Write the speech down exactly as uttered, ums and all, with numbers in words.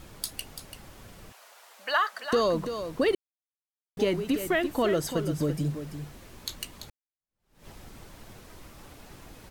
Black dog, dog. wey get different, different colors for the body. body.